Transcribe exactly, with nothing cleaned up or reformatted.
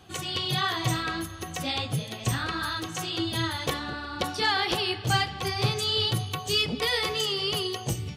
सिया राम जय जय राम सिया राम। चाहे पत्नी कितनी